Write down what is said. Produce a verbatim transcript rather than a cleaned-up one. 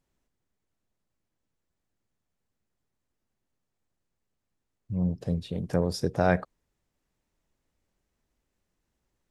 Não entendi. Então você tá.